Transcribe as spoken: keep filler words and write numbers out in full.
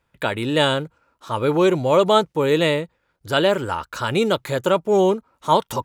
काडिल्ल्यान हांवें वयर मळबांत पळयलें जाल्यार लाखांनी नखेत्रां पळोवन हांव थक्क